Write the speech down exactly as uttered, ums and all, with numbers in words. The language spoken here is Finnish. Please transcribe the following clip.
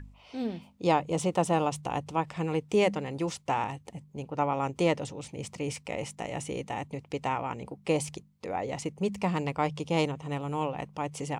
Mm. Ja, ja sitä sellaista, että vaikka hän oli tietoinen just tämä, että, että niin kuin tavallaan tietoisuus niistä riskeistä ja siitä, että nyt pitää vaan niin kuin keskittyä. Ja sitten mitkähän ne kaikki keinot hänellä on olleet, paitsi se